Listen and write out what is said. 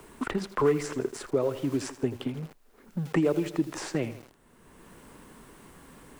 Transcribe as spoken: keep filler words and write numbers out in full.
his bracelets while he was thinking. The others did the same.